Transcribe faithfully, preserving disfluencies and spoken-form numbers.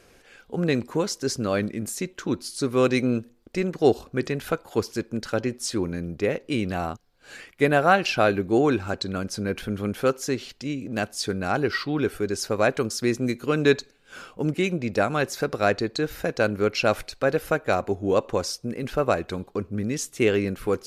um den Kurs des neuen Instituts zu würdigen, den Bruch mit den verkrusteten Traditionen der E N A. General Charles de Gaulle hatte neunzehnhundertfünfundvierzig die Nationale Schule für das Verwaltungswesen gegründet, um gegen die damals verbreitete Vetternwirtschaft bei der Vergabe hoher Posten in Verwaltung und Ministerien vorzugehen.